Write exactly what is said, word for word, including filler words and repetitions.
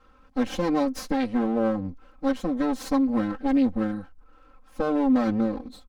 I shall not stay here long. I shall go somewhere, anywhere. Follow my nose.